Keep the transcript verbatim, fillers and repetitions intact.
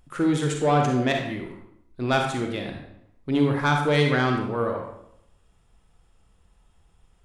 cruiser squadron met you and left you again when you were halfway around the world.